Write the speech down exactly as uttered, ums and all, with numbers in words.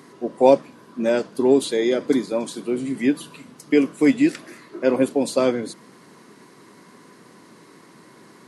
o C O P, né, trouxe aí à prisão esses dois indivíduos que, pelo que foi dito, eram responsáveis